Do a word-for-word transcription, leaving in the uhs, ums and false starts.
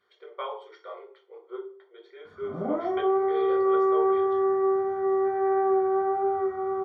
Dem Bauzustand und wird mit Hilfe von Spendengeldern restauriert.